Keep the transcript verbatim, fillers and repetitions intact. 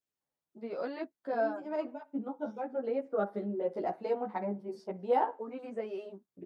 بيقول لِك طب أنتِ إيه رأيِك بقى في النقط برضه اللي هي بتبقى في ال في الأفلام والحاجات دي، بتحبيها؟ قولي لي زي إيه؟